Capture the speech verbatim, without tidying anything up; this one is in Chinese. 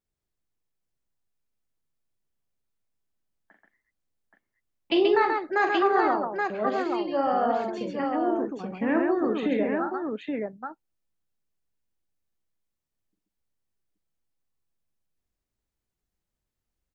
诶，那那他的老婆是那个铁扇公主吗？铁扇公主是人吗？公主是人吗？